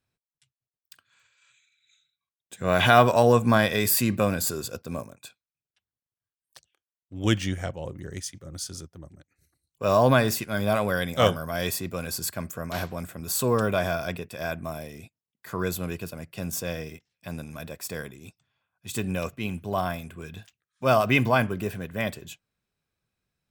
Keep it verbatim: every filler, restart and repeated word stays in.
Do I have all of my A C bonuses at the moment? Would you have all of your A C bonuses at the moment? Well, all my A C, I mean, I don't wear any oh. armor. My A C bonuses come from, I have one from the sword. I ha- I get to add my charisma because I'm a Kensei, and then my dexterity. I just didn't know if being blind would, well, being blind would give him advantage.